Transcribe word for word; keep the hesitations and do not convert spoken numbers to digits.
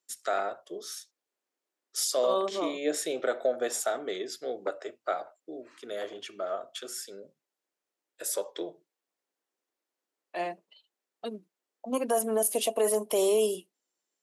status. Só uhum. que, assim, pra conversar mesmo, bater papo, que nem a gente bate, assim, é só tu. É. Uma das meninas que eu te apresentei,